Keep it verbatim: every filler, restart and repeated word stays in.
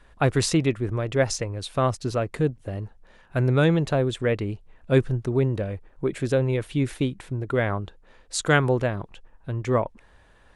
I proceeded with my dressing as fast as I could then, and the moment I was ready, opened the window, which was only a few feet from the ground, scrambled out, and dropped.